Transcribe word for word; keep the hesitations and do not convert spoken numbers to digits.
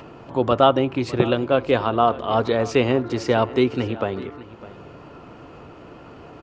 आपको बता दें कि श्रीलंका के हालात आज ऐसे हैं जिसे आप देख नहीं पाएंगे।